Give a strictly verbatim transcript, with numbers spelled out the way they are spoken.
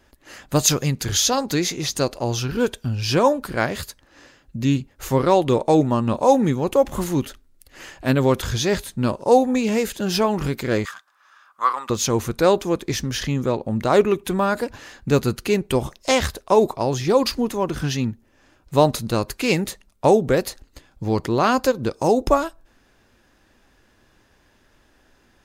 Wat zo interessant is, is dat als Rut een zoon krijgt, die vooral door oma Naomi wordt opgevoed. En er wordt gezegd, Naomi heeft een zoon gekregen. Waarom dat zo verteld wordt, is misschien wel om duidelijk te maken dat het kind toch echt ook als Joods moet worden gezien. Want dat kind, Obed, wordt later de opa